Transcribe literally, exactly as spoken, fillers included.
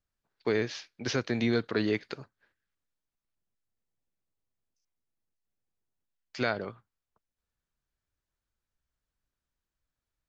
pues desatendido el proyecto. Claro,